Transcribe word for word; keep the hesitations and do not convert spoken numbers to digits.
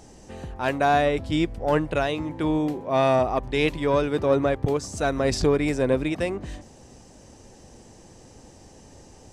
And I keep on trying to uh, update you all with all my posts and my stories and everything.